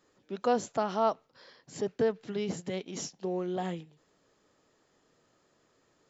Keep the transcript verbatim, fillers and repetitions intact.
because StarHub certain place there is no line